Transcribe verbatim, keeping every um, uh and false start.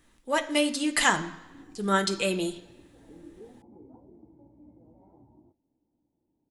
What made you come? Demanded Amy.